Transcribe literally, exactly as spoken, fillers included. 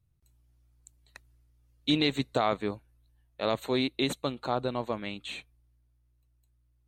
Inevitável, ela foi espancada novamente